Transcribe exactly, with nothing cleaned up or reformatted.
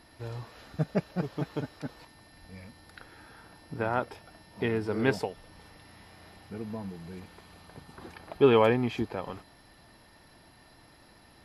No. Yeah. That is a little, missile. Little bumblebee. Billy, why didn't you shoot that one?